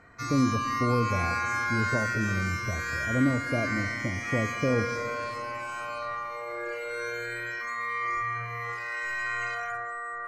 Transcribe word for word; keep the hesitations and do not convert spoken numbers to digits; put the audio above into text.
thing before that, he was also the manufacturer. I don't know if that makes sense. Like, so,